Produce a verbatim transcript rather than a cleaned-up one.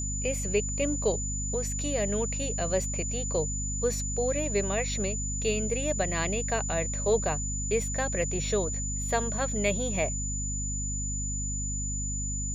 इस विक्टिम को, उसकी अनूठी अवस्थिति को, उस पूरे विमर्श में, केंद्रीय बनाने का अर्थ होगा, इसका प्रतिशोध, संभव नहीं है।